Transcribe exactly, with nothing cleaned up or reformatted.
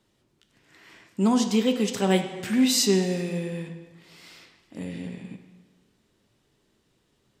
Non, je dirais que je travaille plus... Euh, euh,